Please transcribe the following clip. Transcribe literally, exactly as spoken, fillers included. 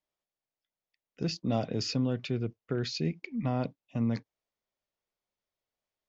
This knot is similar to the Prusik knot and the